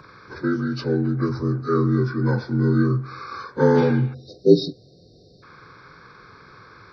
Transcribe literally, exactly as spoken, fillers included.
Completely, totally different area if you're not familiar. Um,